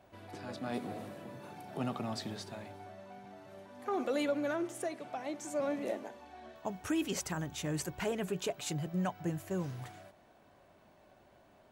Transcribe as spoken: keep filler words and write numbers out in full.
Taz, mate, we're not going to ask you to stay. I can't believe I'm going to have to say goodbye to some of you now. On previous talent shows, the pain of rejection had not been filmed.